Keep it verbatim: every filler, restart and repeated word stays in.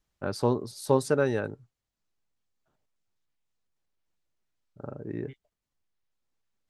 Yani son, son senen yani. Ha, iyi.